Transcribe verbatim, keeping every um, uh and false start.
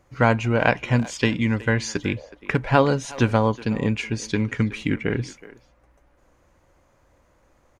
Graduate at Kent State University, Capellas developed an interest in computers.